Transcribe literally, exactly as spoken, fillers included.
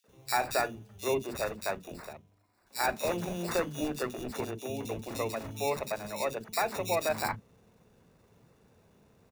Hashtag road to self-study. At all yung interview, thirty-eight zero two, thank you so much po sa panonood at pagsuporta sa